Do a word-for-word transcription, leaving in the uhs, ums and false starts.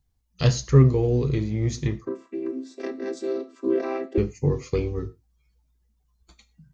Estragol is used in perfumes and as a food active for flavor.